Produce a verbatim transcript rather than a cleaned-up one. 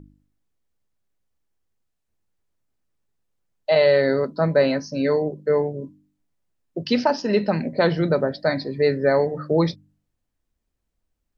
É, eu também, assim, eu, eu, o que facilita, o que ajuda bastante, às vezes, é o rosto.